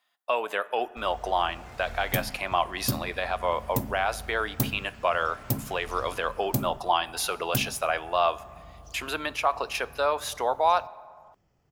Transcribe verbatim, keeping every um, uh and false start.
Oh, their oat milk line that I guess came out recently. They have a, a raspberry peanut butter flavor of their oat milk line that's so delicious that I love. In terms of mint chocolate chip though, store-bought,